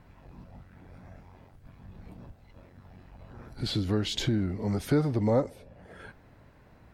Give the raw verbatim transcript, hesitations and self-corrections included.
This is verse two. On the fifth of the month,